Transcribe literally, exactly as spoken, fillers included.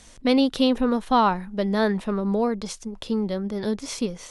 Many came from afar, but none from a more distant kingdom than Odysseus.